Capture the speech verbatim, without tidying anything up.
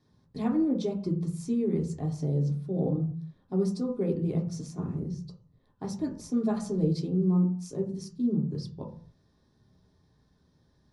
But having rejected the serious essay as a form, I was still greatly exercised. I spent some vacillating months over the scheme of this book.